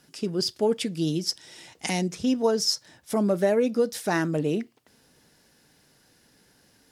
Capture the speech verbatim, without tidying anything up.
He was Portuguese, and he was from a very good family.